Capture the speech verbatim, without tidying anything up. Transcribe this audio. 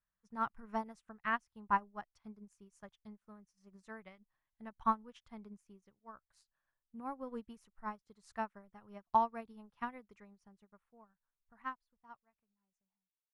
does not prevent us from asking by what tendencies such influence is exerted and upon which tendencies it works, nor will we be surprised to discover that we have already encountered the dream censor before, perhaps without recognizing him.